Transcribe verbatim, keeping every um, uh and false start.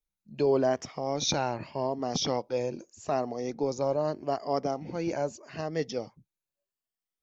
دولتها، شهرها، مشاغل، سرمایه‌گذاران و آدم‌هایی از همه جا